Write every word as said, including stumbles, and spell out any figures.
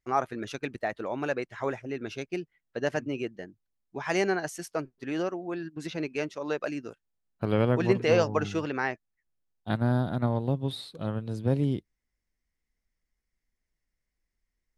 اعرف المشاكل بتاعه العملاء، بقيت احاول احل المشاكل، فده فادني جدا. وحاليا انا اسيستنت ليدر، والبوزيشن الجاي ان شاء الله يبقى ليدر. خلي بالك قول لي انت، برضو. ايه اخبار الشغل معاك؟ انا انا والله بص، انا بالنسبه لي